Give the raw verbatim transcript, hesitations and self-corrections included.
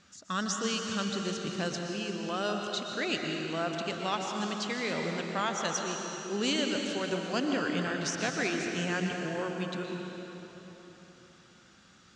It's honestly come to this because we love to create. We love to get lost in the material, in the process. We live for the wonder in our discoveries, and or we do